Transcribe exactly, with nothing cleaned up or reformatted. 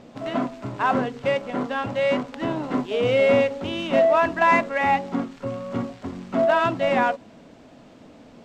I will catch him someday soon. Yes, he is one black rat. Someday I'll